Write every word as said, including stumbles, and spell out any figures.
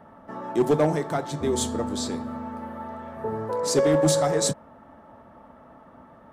Eu vou dar um recado de Deus para você. Você veio buscar resposta.